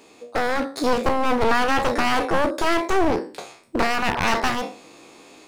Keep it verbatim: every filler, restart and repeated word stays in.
और कीर्तन में बुलाया तो गायक को क्या तुम नारा आता है।